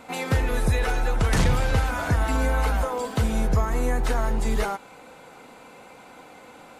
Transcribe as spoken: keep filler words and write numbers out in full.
चांदीरा